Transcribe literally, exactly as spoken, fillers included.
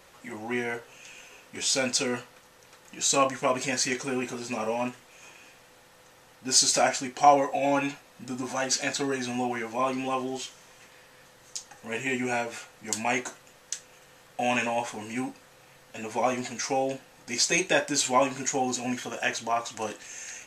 your rear, your center, your sub. You probably can't see it clearly because it's not on. This is to actually power on the device and to raise and lower your volume levels. Right here you have your mic on and off or mute, and the volume control. They state that this volume control is only for the Xbox, but